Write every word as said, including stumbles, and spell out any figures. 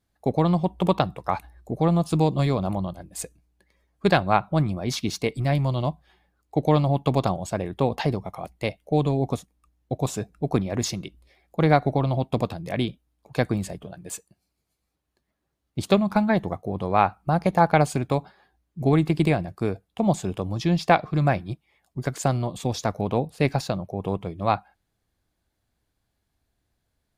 心のホットボタンとか心のツボのようなものなんです。普段は本人は意識していないものの、心のホットボタンを押されると態度が変わって行動を起こす、起こす奥にある心理。これが心のホットボタンであり、顧客インサイトなんです。人の考えとか行動は、マーケターからすると合理的ではなく、ともすると矛盾した振る舞いに、お客さんのそうした行動、生活者の行動というのは、